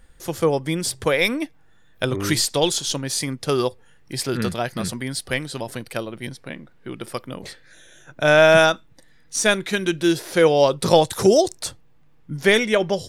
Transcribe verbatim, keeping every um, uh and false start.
för att få vinstpoäng. Eller mm. crystals som i sin tur i slutet mm. räknas mm. som vinstpoäng. Så varför inte kalla det vinstpoäng? Who the fuck knows? Uh, sen kunde du få dra ett kort. Välja och behålla